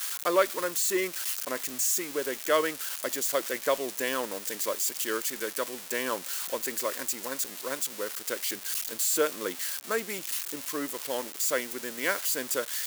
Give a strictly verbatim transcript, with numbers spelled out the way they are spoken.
I like what I'm seeing, and I can see where they're going. I just hope they double down on things like security, they double down on things like anti-ransomware protection, and certainly maybe improve upon, say, within the App Center,